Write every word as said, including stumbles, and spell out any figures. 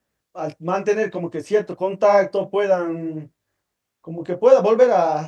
al mantener como que cierto contacto, puedan, como que pueda volver a